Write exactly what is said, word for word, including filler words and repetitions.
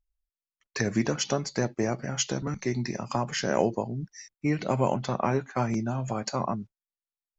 Der Widerstand der Berberstämme gegen die arabische Eroberung hielt aber unter al-Kahina weiter an.